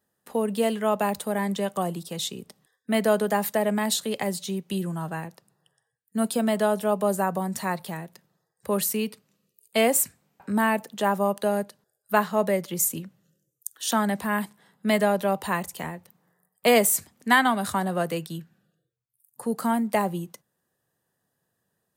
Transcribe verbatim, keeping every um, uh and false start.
پرگل را بر ترنج قالی کشید. مداد و دفتر مشقی از جیب بیرون آورد. نوک مداد را با زبان تر کرد. پرسید: اسم؟ مرد جواب داد: وهاب ادریسی. شانه پهن مداد را پرت کرد. اسم، نه نام خانوادگی. کوکان دوید.